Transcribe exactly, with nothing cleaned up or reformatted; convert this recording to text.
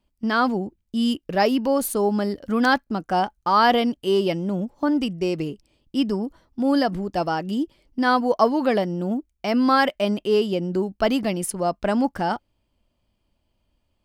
ನಾವು ಈ ರೈಬೋಸೋಮಲ್ ಋಣಾತ್ಮಕ ಆರ್ ಎನ್ ಎ ಯನ್ನು ಹೊಂದಿದ್ದೇವೆ ಇದು ಮೂಲಭೂತವಾಗಿ ನಾವು ಅವುಗಳನ್ನು ಎಂ ಆರ್ ಎನ್ ಎ ಎಂದು ಪರಿಗಣಿಸುವ ಪ್ರಮುಖ